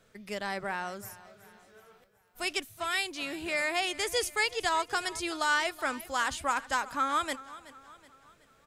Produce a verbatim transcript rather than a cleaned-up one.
Good eyebrows. If we could find you here. Hey, this is Frankie Doll coming to you live from flash rock dot com. And